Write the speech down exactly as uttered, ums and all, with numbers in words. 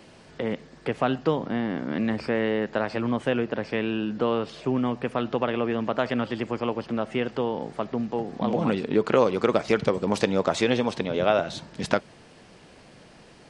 Eh, ¿Qué faltó eh, en ese, tras el uno cero y tras el dos uno? ¿Qué faltó para que el Oviedo empatase? No sé si fue solo cuestión de acierto, faltó un poco algo bueno, más. Yo, yo creo, yo creo que acierto, porque hemos tenido ocasiones y hemos tenido llegadas. Está